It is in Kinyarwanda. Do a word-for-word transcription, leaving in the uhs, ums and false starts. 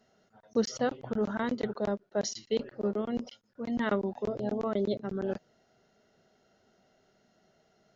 Gusa ku ruhande rwa Pacifique Burundi we ntabwo yabonye amanota